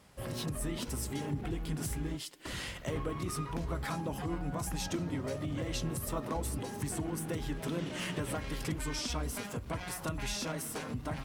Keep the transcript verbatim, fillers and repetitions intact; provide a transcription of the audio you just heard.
In Sicht, das wie ein Blick in das Licht. Ey, bei diesem Bunker kann doch irgendwas nicht stimmen. Die Radiation ist zwar draußen, doch wieso ist der hier drin? Der sagt, ich kling so scheiße, verpackt es dann wie Scheiße und dann